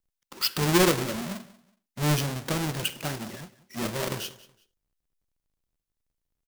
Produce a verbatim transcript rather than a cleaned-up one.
Posteriorment, Lluís Antoni d'Espanya, llavors